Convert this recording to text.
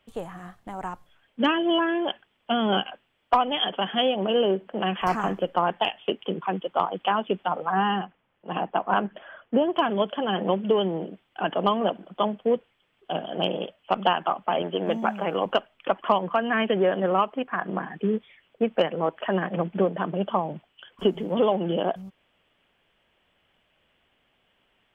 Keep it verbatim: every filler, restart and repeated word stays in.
พี่เก๋คะแนวรับด้านล่างเอ่อตอนนี้อาจจะให้ยังไม่ลึกนะคะพันเจ็ดร้อยแปดสิบถึงพันเจ็ดร้อยเก้าสิบดอลลาร์นะคะแต่ว่าเรื่องการลดขนาดงบดุลอาจจะต้องแบบต้องพูดในสัปดาห์ต่อไปจริงๆเป็นปัจจัยลบกับกับทองค่อนข้างจะเยอะในรอบที่ผ่านมาที่ที่เปิดลดขนาดงบดุลทำให้ทองถือว่าลงเยอะ